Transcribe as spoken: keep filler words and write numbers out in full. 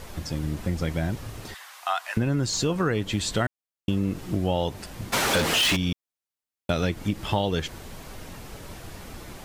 and things like that. Uh, and then in the Silver Age, you start seeing Walt achieve, uh, like, eat polished